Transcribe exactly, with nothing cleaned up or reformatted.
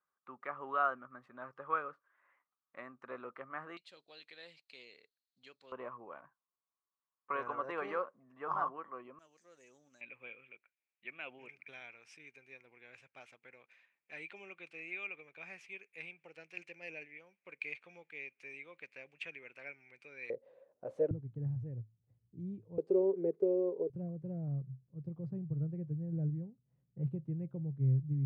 tú que has jugado y me has mencionado estos juegos, entre lo que me has dicho, ¿cuál crees que yo podría jugar? Porque la como te digo, que... yo, yo me aburro, yo me aburro de una de los juegos, loco. Yo me aburro. Claro, sí, te entiendo, porque a veces pasa, pero ahí como lo que te digo, lo que me acabas de decir, es importante el tema del Albion, porque es como que te digo que te da mucha libertad al momento de hacer lo que quieres hacer. Y otro método, otra, otra, otra cosa importante que tiene el Albion es que tiene como que división